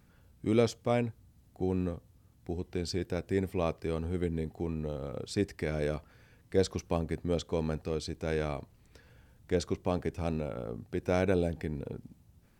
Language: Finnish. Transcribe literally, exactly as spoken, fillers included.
ylöspäin, kun puhuttiin siitä, että inflaatio on hyvin niin kuin sitkeä ja keskuspankit myös kommentoi sitä ja keskuspankithan pitää edelleenkin